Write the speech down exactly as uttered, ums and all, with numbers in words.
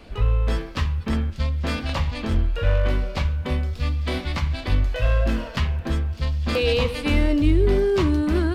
If you knew